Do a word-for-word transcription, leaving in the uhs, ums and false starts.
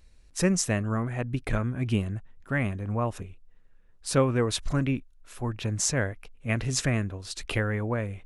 Since then, Rome had become again grand and wealthy, so there was plenty for Genseric and his Vandals to carry away.